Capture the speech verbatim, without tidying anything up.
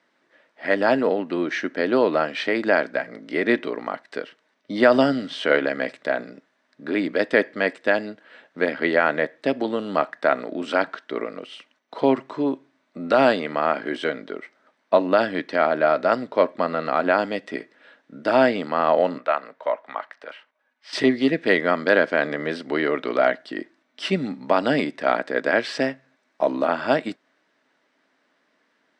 helal olduğu şüpheli olan şeylerden geri durmaktır. Yalan söylemekten, gıybet etmekten ve hıyanette bulunmaktan uzak durunuz. Korku daima hüzündür. Allahü Teala'dan korkmanın alameti daima ondan korkmaktır. Sevgili Peygamber Efendimiz buyurdular ki, kim bana itaat ederse Allah'a itaat